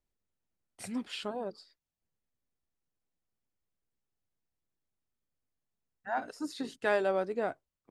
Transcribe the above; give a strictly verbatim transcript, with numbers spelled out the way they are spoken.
Die sind doch bescheuert. Ja, es ist richtig geil, aber Digga,